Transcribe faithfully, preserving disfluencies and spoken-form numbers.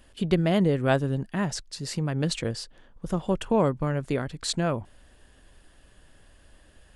He demanded rather than asked to see my mistress, with a hauteur born of the Arctic snow.